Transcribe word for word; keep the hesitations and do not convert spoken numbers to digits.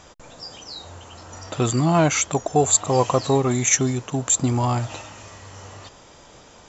ты знаешь штоковского который еще youtube снимает